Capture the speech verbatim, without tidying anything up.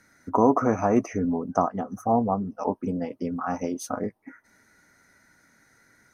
如果佢喺屯門達仁坊搵唔到便利店買汽水